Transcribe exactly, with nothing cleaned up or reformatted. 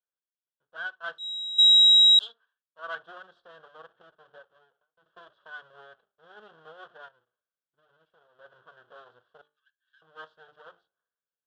That I but I do understand a lot of people that the full-time work earning more than the initial eleven hundred dollars a foot and Western jobs.